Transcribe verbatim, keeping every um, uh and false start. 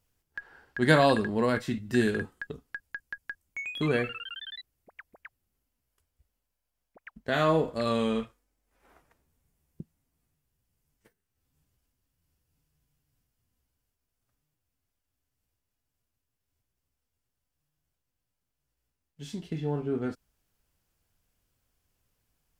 We got all of them. What do I actually do? Okay. Now, uh... just in case you want to do events.